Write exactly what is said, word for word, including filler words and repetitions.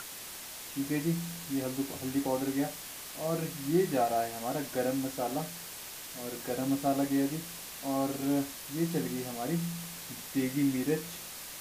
ठीक है जी, ये हल्दी हल्दी पाउडर गया और ये जा रहा है हमारा गरम मसाला, और गरम मसाला गया जी, और ये चल गई हमारी देगी मिर्च,